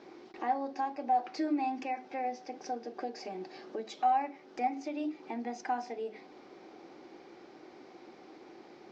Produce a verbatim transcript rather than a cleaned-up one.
I will talk about two main characteristics of the quicksand, which are density and viscosity.